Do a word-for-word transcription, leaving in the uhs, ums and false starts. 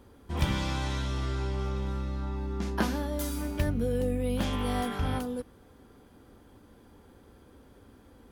I'm remembering that holiday.